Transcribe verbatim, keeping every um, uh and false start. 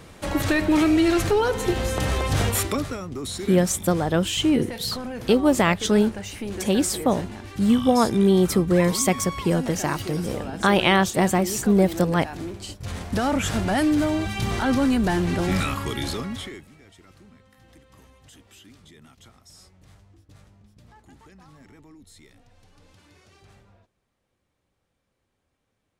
Your stiletto shoes. It was actually tasteful. You want me to wear sex appeal this afternoon? I asked as I sniffed the light. Dorsze będą albo nie będą. Na horyzoncie widać ratunek, tylko czy przyjdzie na czas? Kuchenne rewolucje.